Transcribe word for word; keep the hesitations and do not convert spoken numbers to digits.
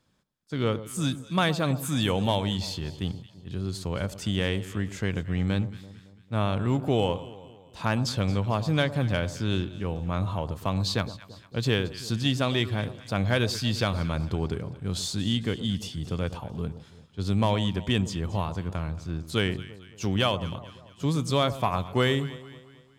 这个自迈向自由贸易协定，也就是所谓 F T A（Free Trade Agreement）。那如果谈成的话，现在看起来是有蛮好的方向，而且实际上列开展开的细项还蛮多的哟，有十一个议题都在讨论，就是贸易的便捷化，这个当然是最主要的嘛。除此之外，法规